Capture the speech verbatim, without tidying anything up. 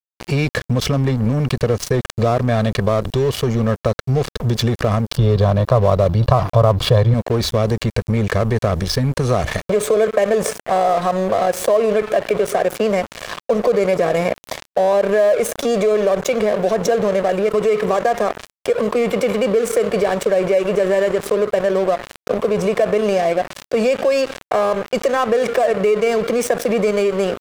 एक मुस्लिम लीग नून की तरफ से इक़्तिदार में आने के बाद दो सौ यूनिट तक मुफ्त बिजली फराहम किए जाने का वादा भी था और अब शहरियों को इस वादे की तकमील का बेताबी से इंतजार है। जो सोलर पैनल्स हम सौ यूनिट तक के जो सारिफीन हैं उनको देने जा रहे हैं और इसकी जो लॉन्चिंग है बहुत जल्द होने वाली है। वो जो एक वादा था कि उनको यूटिलिटी बिल से उनकी जान छुड़ाई जाएगी, ज़ाहिर है जब सोलर पैनल होगा तो उनको बिजली का बिल नहीं आएगा। तो ये कोई आ, इतना बिल दे दें, उतनी सब्सिडी देने नहीं,